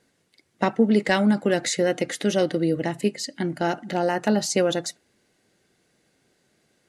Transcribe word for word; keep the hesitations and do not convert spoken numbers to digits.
Va publicar una col·lecció de textos autobiogràfics en què relata les seues experiències.